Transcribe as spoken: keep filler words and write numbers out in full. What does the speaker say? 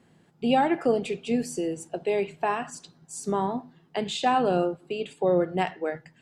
The article introduces a very fast, small, and shallow feed-forward network